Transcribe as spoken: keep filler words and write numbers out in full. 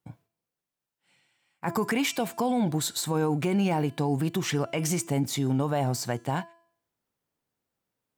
Ako Krištof Kolumbus svojou genialitou vytušil existenciu nového sveta,